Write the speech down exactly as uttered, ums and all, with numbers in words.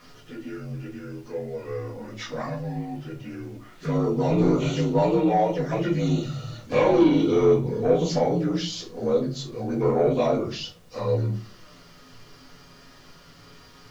Did you did you go on a, on a travel? Did you you're a runner? Did you run a lot, or how did you? No, we, uh, all the soldiers went. We were all divers. Um,